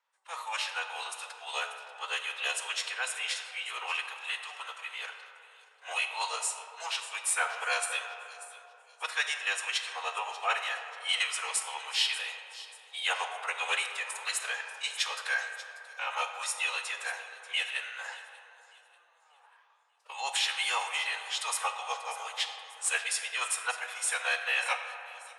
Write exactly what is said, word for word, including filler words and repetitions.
Похожий на голос Дэдпула, подойдет для озвучки различных видеороликов для ютуба, например. Мой голос может быть самым разным. Подходить для озвучки молодого парня или взрослого мужчины. Я могу проговорить текст быстро и четко, а могу сделать это медленно. В общем, я уверен, что смогу вам помочь. Запись ведется на профессиональное ап.